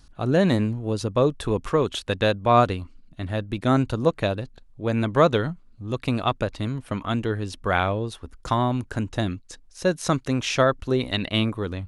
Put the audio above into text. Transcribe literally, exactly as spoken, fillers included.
Olenin was about to approach the dead body and had begun to look at it when the brother, looking up at him from under his brows with calm contempt, said something sharply and angrily.